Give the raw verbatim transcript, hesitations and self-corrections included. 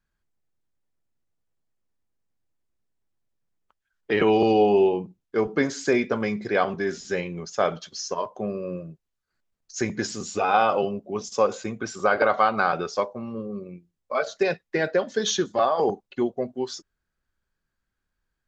Eu, eu pensei também em criar um desenho, sabe? Tipo, só com. Sem precisar, ou um curso só, sem precisar gravar nada, só com. um- eu acho que tem, tem até um festival que o concurso.